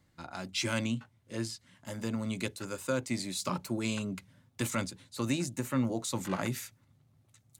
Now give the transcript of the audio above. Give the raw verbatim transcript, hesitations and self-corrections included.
uh, journey is. And then when you get to the thirties, you start weighing different. So these different walks of life